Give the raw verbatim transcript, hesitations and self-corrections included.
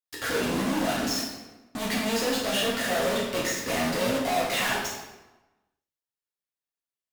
Code number ones. You can use our special code, expanded, all caps,